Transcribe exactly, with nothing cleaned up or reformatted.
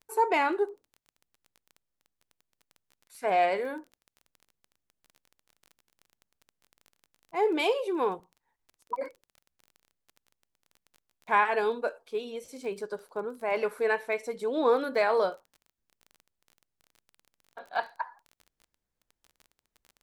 Sabendo. Sério? É mesmo? Caramba, que isso, gente? Eu tô ficando velha. Eu fui na festa de um ano dela.